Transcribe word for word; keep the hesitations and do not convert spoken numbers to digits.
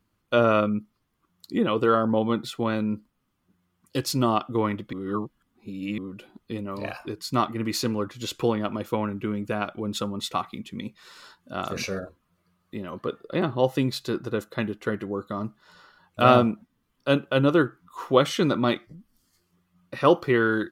um, you know, there are moments when it's not going to be rude, you know, yeah. it's not going to be similar to just pulling out my phone and doing that when someone's talking to me. Um, For sure. You know, but yeah, all things to, that I've kind of tried to work on. Yeah. Um, an, another question that might help here